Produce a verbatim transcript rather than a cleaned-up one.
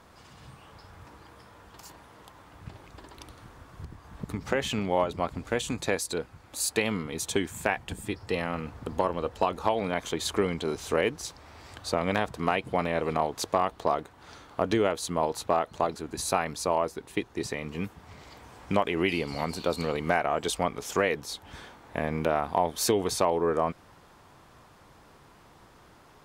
Compression wise, my compression tester stem is too fat to fit down the bottom of the plug hole and actually screw into the threads, so I'm going to have to make one out of an old spark plug. I do have some old spark plugs of the same size that fit this engine, not iridium ones, it doesn't really matter, I just want the threads, and uh, I'll silver solder it on.